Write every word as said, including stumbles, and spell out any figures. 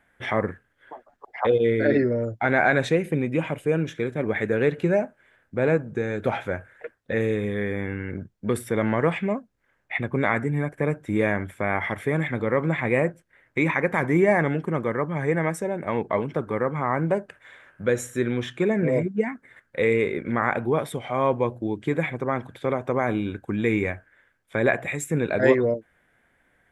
الحر. إيه، ايوه. انا انا شايف ان دي حرفيا مشكلتها الوحيده، غير كده بلد آه، تحفه. إيه، بص لما رحنا احنا كنا قاعدين هناك ثلاث ايام، فحرفيا احنا جربنا حاجات، هي حاجات عاديه انا ممكن اجربها هنا مثلا، او او انت تجربها عندك. بس المشكله ان اه. هي إيه، مع اجواء صحابك وكده، احنا طبعا كنت طالع تبع الكليه، فلا تحس ان الاجواء ايوه.